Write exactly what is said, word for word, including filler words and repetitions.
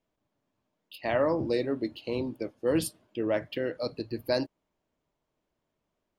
Carroll later became the first director of the Defence.